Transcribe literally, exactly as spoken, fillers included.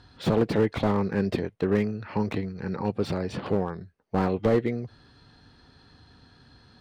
Solitary clown entered the ring honking an oversized horn while waving